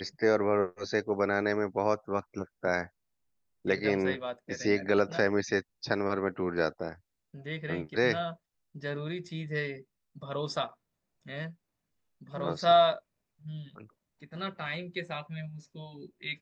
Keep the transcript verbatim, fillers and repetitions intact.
रिश्ते और भरोसे को बनाने में बहुत वक्त लगता है, एकदम लेकिन सही बात कह रहे किसी हैं एक यार, गलत कितना फहमी से क्षण भर में टूट जाता है। देख रहे हैं समझे? कितना जरूरी चीज है भरोसा है। भरोसा। भरोसा। हम्म। कितना टाइम के साथ में हम उसको एक